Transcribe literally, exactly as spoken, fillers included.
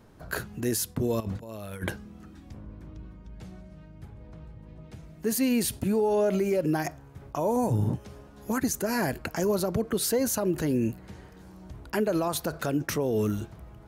This poor bird. This is purely a night. Oh, what is that? I was about to say something and I lost the control.